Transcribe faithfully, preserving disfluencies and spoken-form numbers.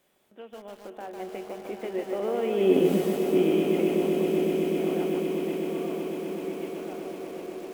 Nosotros somos totalmente conscientes de todo y, y